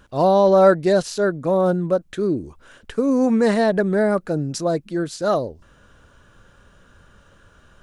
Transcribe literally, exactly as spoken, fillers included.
All our guests are gone but two, two mad Americans like yourself.